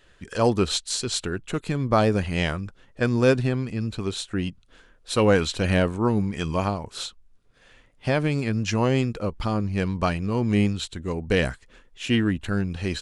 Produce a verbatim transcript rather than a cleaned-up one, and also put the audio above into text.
The eldest sister took him by the hand and led him into the street, so as to have room in the house. Having enjoined upon him by no means to go back, she returned hastily.